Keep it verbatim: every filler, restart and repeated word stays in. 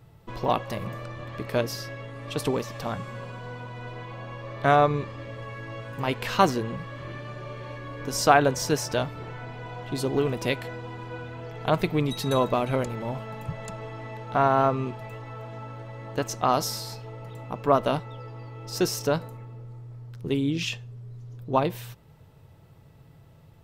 plotting, because it's just a waste of time. Um, my cousin, the Silent Sister, she's a lunatic. I don't think we need to know about her anymore. Um, that's us, our brother, sister, liege, wife.